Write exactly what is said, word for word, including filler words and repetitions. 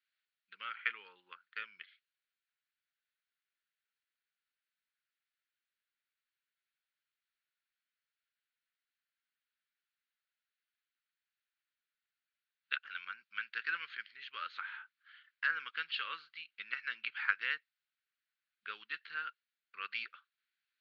دماغ حلوة والله، كمل. لا انا ما, ما انت كده ما فهمتنيش بقى صح. انا ما كانش قصدي ان احنا نجيب حاجات جودتها رديئة.